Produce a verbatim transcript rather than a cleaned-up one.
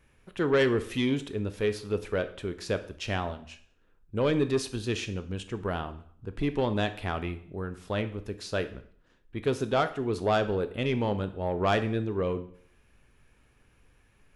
Doctor Ray refused in the face of the threat to accept the challenge. Knowing the disposition of Mister Brown, the people in that county were inflamed with excitement, because the doctor was liable at any moment while riding in the road